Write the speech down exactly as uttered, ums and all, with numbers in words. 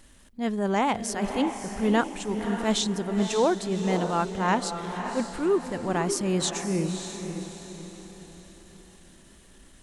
Nevertheless, I think the prenuptial confessions of a majority of men of our class would prove that what I say is true.